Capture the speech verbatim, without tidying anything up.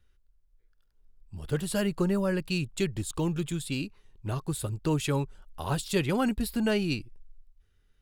మొదటిసారి కొనేవాళ్ళకి ఇచ్చే డిస్కౌంట్లు చూసి నాకు సంతోషం, ఆశ్చర్యం అనిపిస్తున్నాయి.